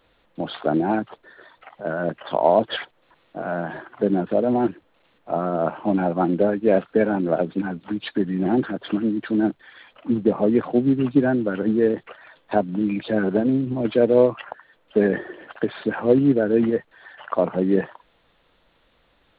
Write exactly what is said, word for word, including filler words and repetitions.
مستند، تئاتر، به نظر من هنرمنده اگر برن و از نزدیک ببینن حتما میتونن ایده های خوبی بگیرن برای تبدیل کردن این ماجرا به قصه هایی برای کارهای